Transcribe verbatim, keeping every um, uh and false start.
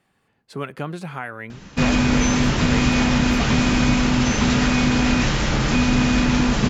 So when it comes to hiring,